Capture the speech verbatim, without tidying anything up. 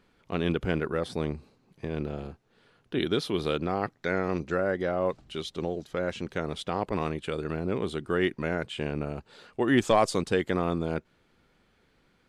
on independent wrestling. And, uh, dude, this was a knockdown, drag out, just an old-fashioned kind of stomping on each other, man. It was a great match. And uh, what were your thoughts on taking on that